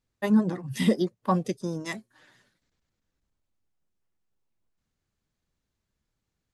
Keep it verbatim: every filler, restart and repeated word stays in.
あれなんだろうね、一般的にね。